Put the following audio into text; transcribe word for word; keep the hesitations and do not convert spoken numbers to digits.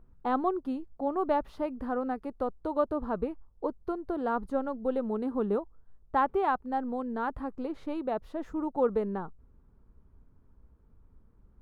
এমনকি কোনও ব্যবসায়িক ধারণাকে তত্ত্বগতভাবে অত্যন্ত লাভজনক বলে মনে হলেও, তাতে আপনার মন না থাকলে সেই ব্যবসা শুরু করবেন না।